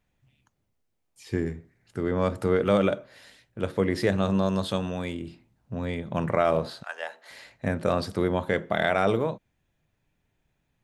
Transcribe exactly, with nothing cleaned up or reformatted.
Sí, tuvimos, tuve- la- la- los policías no, no, no son muy, muy honrados allá. Entonces tuvimos que pagar algo.